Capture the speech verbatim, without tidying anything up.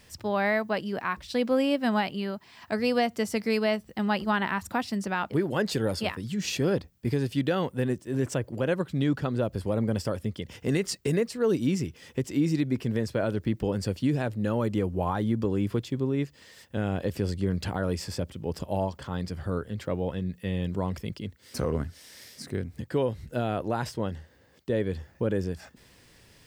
explore what you actually believe and what you agree with, disagree with, and what you want to ask questions about. We want you to wrestle yeah. with it. You should, because if you don't, then it's, it's like whatever new comes up is what I'm going to start thinking. And it's and it's really easy. It's easy to be convinced by other people. And so if you have no idea why you believe what you believe, uh, it feels like you're entirely susceptible to all kinds of hurt and trouble and, and wrong thinking. Totally. It's good. Cool. Uh, last one. David, what is it?